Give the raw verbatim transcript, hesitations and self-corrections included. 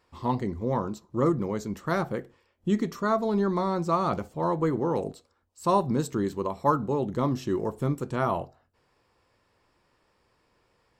honking horns, road noise, and traffic, you could travel in your mind's eye to faraway worlds, solve mysteries with a hard-boiled gumshoe or femme fatale,